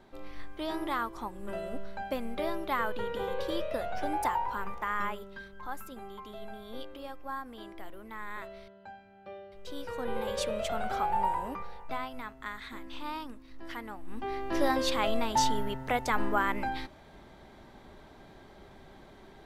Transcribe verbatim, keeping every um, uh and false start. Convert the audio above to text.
เรื่องราวของหนูเป็นเรื่องราวดีๆที่เกิดขึ้นจากความตายเพราะสิ่งดีๆนี้เรียกว่าเมนกรุณาที่คนในชุมชนของหนูได้นำอาหารแห้งขนมเครื่องใช้ในชีวิตประจำวัน